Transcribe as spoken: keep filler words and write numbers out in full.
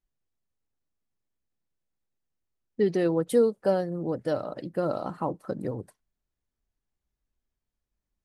对对，我就跟我的一个好朋友